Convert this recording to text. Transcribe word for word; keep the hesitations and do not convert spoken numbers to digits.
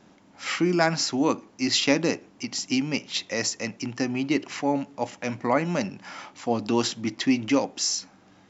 Freelance work is shaded its image as an intermediate form of employment for those between jobs